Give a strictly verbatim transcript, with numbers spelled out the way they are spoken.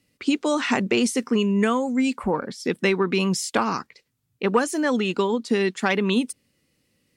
people had basically no recourse if they were being stalked. It wasn't illegal to try to meet.